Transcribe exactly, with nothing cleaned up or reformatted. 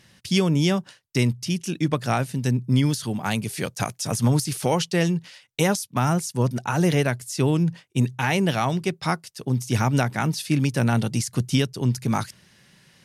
Pionier den titelübergreifenden Newsroom eingeführt hat. Also man muss sich vorstellen, erstmals wurden alle Redaktionen in einen Raum gepackt und die haben da ganz viel miteinander diskutiert und gemacht.